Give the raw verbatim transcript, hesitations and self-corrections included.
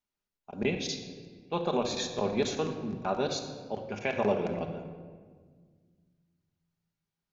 A més, totes les històries són contades al Cafè de la Granota.